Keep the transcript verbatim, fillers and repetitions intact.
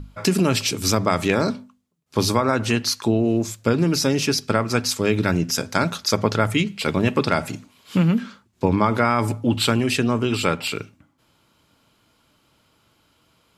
Aktywność w zabawie pozwala dziecku w pewnym sensie sprawdzać swoje granice, tak? Co potrafi, czego nie potrafi. Mhm. Pomaga w uczeniu się nowych rzeczy.